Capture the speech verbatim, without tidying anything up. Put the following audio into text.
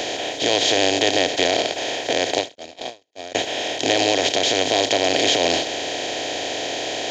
Joutsen, Deneb ja Kotkan altaen. Ne muodostaa sen valtavan ison